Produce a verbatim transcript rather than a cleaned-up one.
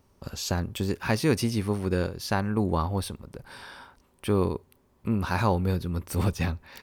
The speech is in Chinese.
呃山，就是还是有起起伏伏的山路啊或什么的，就嗯还好我没有这么做这样。